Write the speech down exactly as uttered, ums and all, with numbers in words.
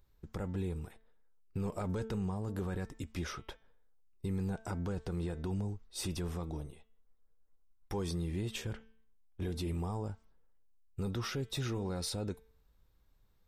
проблемы. Но об этом мало говорят и пишут. Именно об этом я думал, сидя в вагоне. Поздний вечер, людей мало, на душе тяжелый осадок